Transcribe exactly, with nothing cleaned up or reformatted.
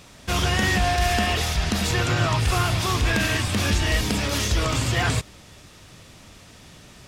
Je veux enfin trouver ce que j'ai toujours cherché.